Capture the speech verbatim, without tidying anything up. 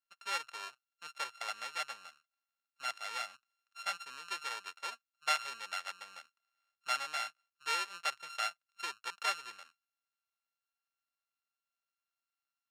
फ्लरखौ install खालामनाय जादोंमोन, नाथाय आं सानसेनि गेजेराव बेखौ बाहायनो नागारदोंमोन मानोना बे इन्टारफेसआ जोबोद गाज्रिमोन।